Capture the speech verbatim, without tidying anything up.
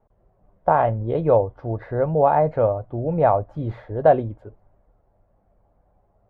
但也有主持默哀者读秒计时的例子。